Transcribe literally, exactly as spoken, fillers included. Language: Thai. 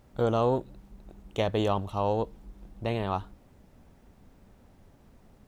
เออแล้วแกไปยอมเขาได้ไงวะ